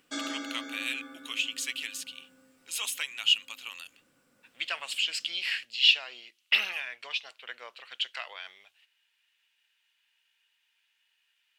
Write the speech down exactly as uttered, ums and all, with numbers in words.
.pl ukośnik Sekielski. Zostań naszym patronem. Witam was wszystkich. Dzisiaj gość, na którego trochę czekałem.